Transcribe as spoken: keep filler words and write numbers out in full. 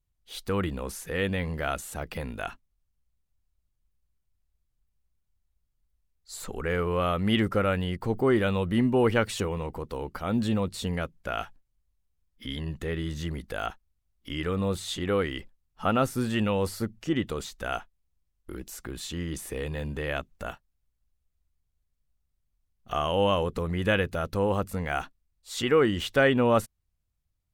一人の青年が叫んだ。それは見るからにここいらの貧乏百姓のこと漢字の違ったインテリじみた色の白い鼻筋のすっきりとした美しい青年であった。青々と乱れた頭髪が白い額の汗